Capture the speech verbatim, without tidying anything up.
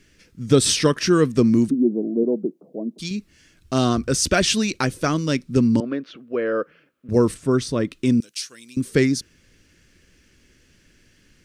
the structure of the movie is a little bit clunky. Um, especially I found like the moments where we're first like in the training phase.